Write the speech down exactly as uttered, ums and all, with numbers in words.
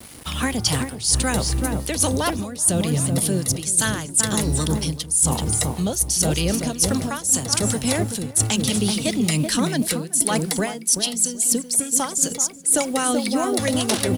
heart attack, or stroke. There's a lot more sodium in foods besides a little pinch of salt. Most sodium comes from processed or prepared foods and can be hidden in common foods like breads, cheeses, soups, and sauces. So while you're ringing up your